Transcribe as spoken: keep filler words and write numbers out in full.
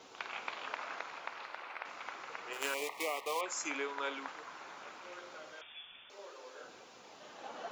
Меня ребята Васильевна любит.